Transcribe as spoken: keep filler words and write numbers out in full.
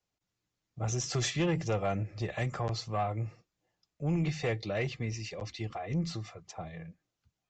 Was ist so schwierig daran, die Einkaufswagen ungefähr gleichmäßig auf die Reihen zu verteilen?